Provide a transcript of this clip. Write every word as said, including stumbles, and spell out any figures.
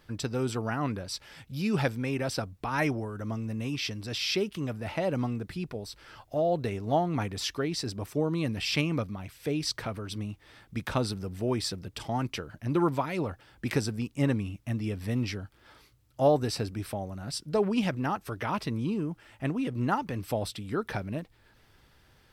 to those around us. You have made us a byword among the nations, a shaking of the head among the peoples. All day long my disgrace is before me, and the shame of my face covers me, because of the voice of the taunter and the reviler, because of the enemy and the avenger. All this has befallen us, though we have not forgotten you, and we have not been false to your covenant.